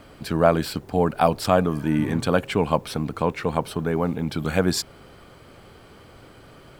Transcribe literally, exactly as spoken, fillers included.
to rally support outside of the intellectual hubs and the cultural hubs, so they went into the heavy